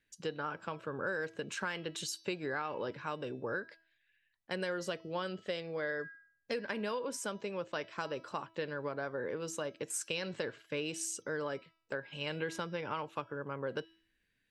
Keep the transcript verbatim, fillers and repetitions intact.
did not come from Earth, and trying to just figure out like how they work. And there was like one thing where I know it was something with like how they clocked in or whatever. It was like it scanned their face or like their hand or something. I don't fucking remember. The